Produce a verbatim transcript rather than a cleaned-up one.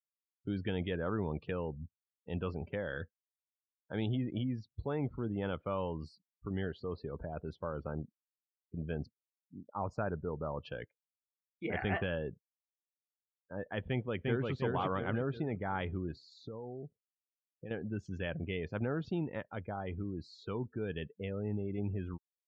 who's going to get everyone killed and doesn't care. I mean, he's he's playing for the N F L's premier sociopath, as far as I'm convinced, outside of Bill Belichick. Yeah, I think I, that I, I think like think there's like just there's a lot wrong. I've never seen a guy who is so, and this is Adam Gase, I've never seen a guy who is so good at alienating his